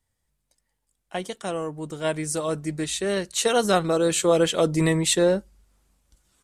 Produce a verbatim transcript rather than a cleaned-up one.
اگه قرار بود غریزه عادی بشه چرا زن برای شوهرش عادی نمیشه؟